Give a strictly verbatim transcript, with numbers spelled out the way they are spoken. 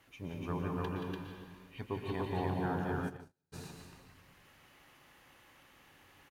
rodent, hippocampal nerve,